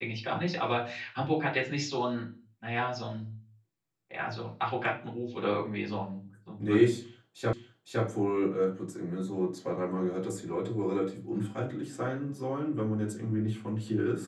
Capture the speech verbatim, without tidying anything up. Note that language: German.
denke ich gar nicht. Aber Hamburg hat jetzt nicht so 'n na ja, so 'n ja, so 'n arroganten Ruf oder irgendwie so 'n so 'n Ne, blöden ich ich habe ich habe wohl, äh, kurz irgendwie so zwei dreimal gehört, dass die Leute wohl relativ unfreundlich sein sollen, wenn man jetzt irgendwie nicht von hier ist.